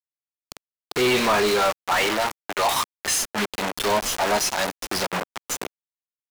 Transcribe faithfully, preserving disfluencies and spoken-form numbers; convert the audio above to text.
ehemaliger Weiler Loch ist mit dem Dorf Wallersheim zusammengefügt.